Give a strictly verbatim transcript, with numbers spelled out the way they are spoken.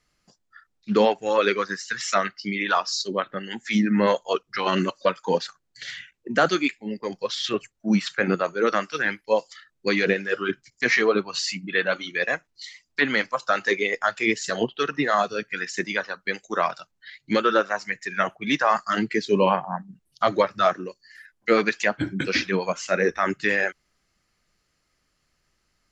Dopo le cose stressanti mi rilasso guardando un film o giocando a qualcosa. Dato che comunque è un posto su cui spendo davvero tanto tempo, voglio renderlo il più piacevole possibile da vivere. Per me è importante che anche che sia molto ordinato e che l'estetica sia ben curata, in modo da trasmettere tranquillità anche solo a, a guardarlo, proprio perché appunto ci devo passare tante